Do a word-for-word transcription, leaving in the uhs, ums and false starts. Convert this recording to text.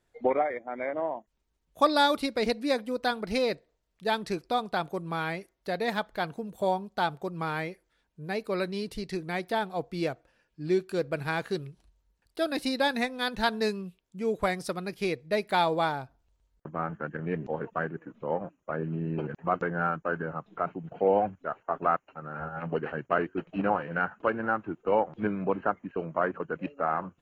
บ่ได้หาแน่เนาะคนลาวที่ไปเฮ็ดเวียกอยู่ต่างประเทศอย่างถูกต้องตามกฎหมายจะได้รับการคุ้มครองตามกฎหมายในกรณีที่ถูกนายจ้างเอาเปรียบหรือเกิดปัญหาขึ้นเจ้าหน้าที่ด้านแรงงานท่านหนึ่งอยู่แขวงสวรรณเขตได้กล่าวว่ารัฐบาลก็จะเน้นขอให้ไปโดยถูกต้องไปมีบัตรแรงงานไปได้รับการคุ้มครองจากภาครัฐนะบ่อยากให้ไปคือพี่น้อยนะไปในนามถูกต้องหนึ่งบริษัทที่ส่งไปเขาจะติดตาม